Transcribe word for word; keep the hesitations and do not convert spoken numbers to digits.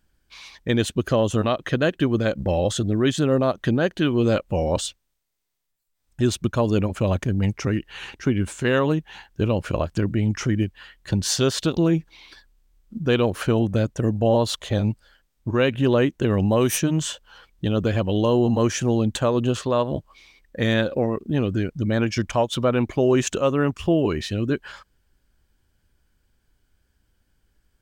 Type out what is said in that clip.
And it's because they're not connected with that boss. And the reason they're not connected with that boss is because they don't feel like they're being treat, treated fairly. They don't feel like they're being treated consistently. They don't feel that their boss can regulate their emotions. You know, they have a low emotional intelligence level. And, or, you know, the, the manager talks about employees to other employees. You know,